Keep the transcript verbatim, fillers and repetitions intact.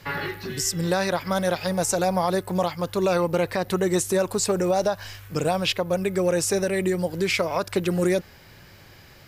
bismillaahi raxmaani raxiim assalaamu calaykum waraxmatullaahi wabarakaatu dhegeystayaal ku soo dhawaada barnaamijka bandhiga wareysyada radio muqdisho codka jamhuuriyadda